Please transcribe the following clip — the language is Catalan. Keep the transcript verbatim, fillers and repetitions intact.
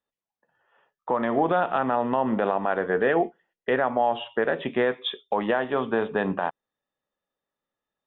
Coneguda amb el nom de la Mare de Déu, era mos per a xiquets o iaios desdentats.